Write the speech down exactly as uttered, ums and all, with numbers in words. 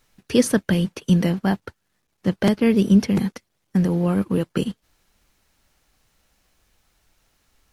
participate in the web, the better the internet and the world will be.